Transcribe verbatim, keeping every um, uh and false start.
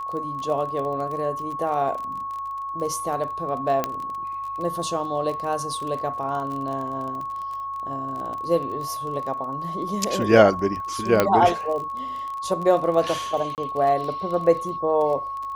sacco di giochi, avevo una creatività bestiale, poi vabbè, noi facevamo le case sulle capanne, eh, sulle capanne, Sugli alberi, sugli sugli alberi. alberi, ci abbiamo provato a fare anche quello, poi vabbè tipo